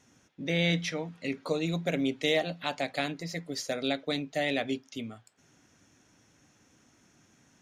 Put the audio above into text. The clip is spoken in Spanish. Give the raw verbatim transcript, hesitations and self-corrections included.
De hecho, el código permite al atacante secuestrar la cuenta de la víctima.